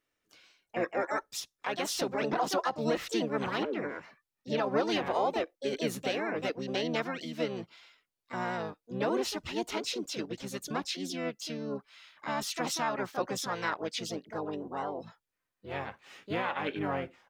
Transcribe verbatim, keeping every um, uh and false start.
or, or, or I guess sobering, but also uplifting reminder, you know, really of all that is there that we may never even uh, notice or pay attention to, because it's much easier to uh, stress out or focus on that which isn't going well. Yeah, yeah. I, you know, I,